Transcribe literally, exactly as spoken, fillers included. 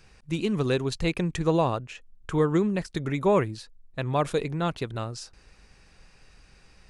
The invalid was taken to the lodge, to a room next to Grigori's and Marfa Ignatyevna's.